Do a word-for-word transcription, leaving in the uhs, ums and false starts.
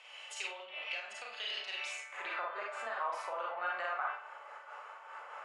und ganz konkrete Tipps für die komplexen Herausforderungen der Bank.